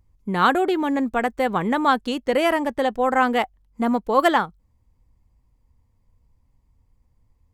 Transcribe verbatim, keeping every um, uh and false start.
நாடோடி மன்னன் படத்த வண்ணமாக்கி திரையரங்கத்துல போடறாங்க. நம்ம போகலாம்.